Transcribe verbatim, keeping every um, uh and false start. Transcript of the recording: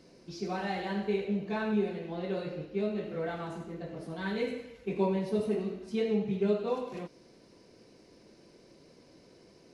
y llevar adelante un cambio en el modelo de gestión del programa de asistentes personales, que comenzó siendo un piloto, pero